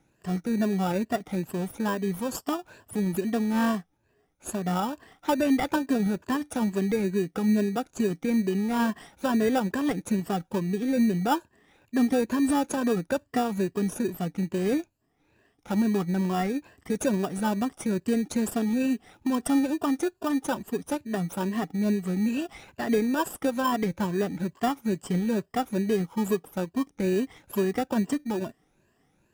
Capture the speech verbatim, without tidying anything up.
tháng tư năm ngoái tại thành phố Vladivostok, vùng Viễn Đông Nga. Sau đó, hai bên đã tăng cường hợp tác trong vấn đề gửi công nhân Bắc Triều Tiên đến Nga và nới lỏng các lệnh trừng phạt của Mỹ lên miền Bắc, đồng thời tham gia trao đổi cấp cao về quân sự và kinh tế. Tháng mười một năm ngoái, Thứ trưởng Ngoại giao Bắc Triều Tiên Choi Son-hee, một trong những quan chức quan trọng phụ trách đàm phán hạt nhân với Mỹ, đã đến Moscow để thảo luận hợp tác về chiến lược các vấn đề khu vực và quốc tế với các quan chức Bộ Ngoại giao.